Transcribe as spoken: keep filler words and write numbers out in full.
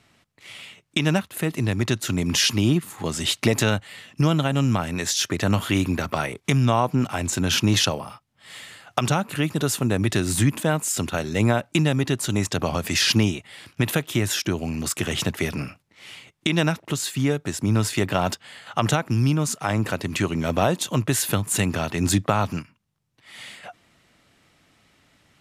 In der Nacht fällt in der Mitte zunehmend Schnee, Vorsicht Glätte, nur an Rhein und Main ist später noch Regen dabei, im Norden einzelne Schneeschauer. Am Tag regnet es von der Mitte südwärts, zum Teil länger, in der Mitte zunächst aber häufig Schnee. Mit Verkehrsstörungen muss gerechnet werden. In der Nacht plus vier bis minus vier Grad, am Tag minus ein Grad im Thüringer Wald und bis vierzehn Grad in Südbaden.